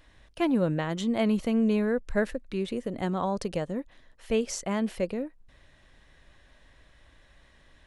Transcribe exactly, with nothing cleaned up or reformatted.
Can you imagine anything nearer perfect beauty than Emma altogether, face and figure?